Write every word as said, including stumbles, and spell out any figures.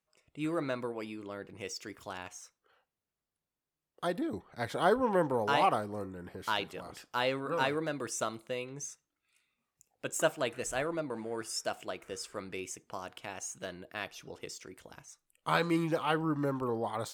Do you remember what you learned in history class? I do. Actually, I remember a lot I, I learned in history I class. don't. I, re- really? I remember some things, but stuff like this. I remember more stuff like this from basic podcasts than actual history class. I mean, I remember a lot of